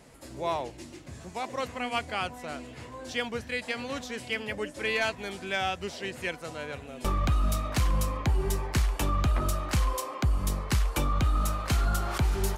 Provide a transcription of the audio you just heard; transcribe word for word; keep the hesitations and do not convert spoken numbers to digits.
Вау. Вопрос провокация. Чем быстрее, тем лучше, и с кем-нибудь приятным для души и сердца, наверное.